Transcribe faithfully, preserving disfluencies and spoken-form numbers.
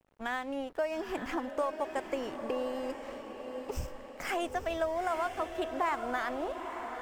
นานีก็ยังเห็นทำตัวปกติดีใครจะไปรู้ล่ะว่าเขาคิดแบบนั้น